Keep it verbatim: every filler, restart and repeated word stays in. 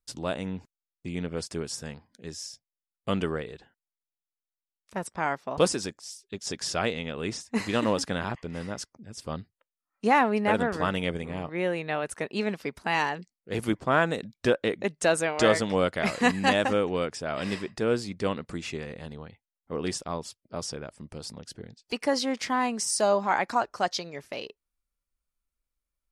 letting the universe do its thing is underrated. That's powerful. Plus, it's ex- it's exciting. At least if you don't know what's going to happen, then that's that's fun. Yeah, we never Better than planning everything out. Really know what's going. Even if we plan, if we plan, it do- it, it doesn't work. doesn't work out. It never works out. And if it does, you don't appreciate it anyway. Or at least I'll I'll say that from personal experience. Because you're trying so hard. I call it clutching your fate.